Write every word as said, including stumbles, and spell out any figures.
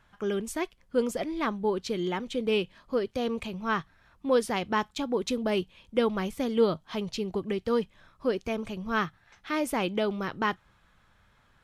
lớn sách, hướng dẫn làm bộ triển lãm chuyên đề Hội Tem Khánh Hòa, một giải bạc cho bộ trưng bày Đầu máy xe lửa, Hành trình cuộc đời tôi, Hội Tem Khánh Hòa, hai giải đầu mạ bạc